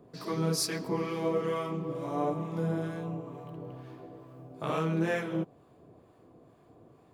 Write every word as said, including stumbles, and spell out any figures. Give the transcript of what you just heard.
Secula seculorum. Amen. Alleluia.